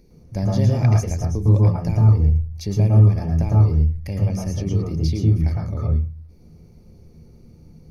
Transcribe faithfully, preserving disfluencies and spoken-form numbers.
D'Angela estas bovo antaŭe, ĉevalo malantaŭe, kaj malsaĝulo de ĉiuj flankoj.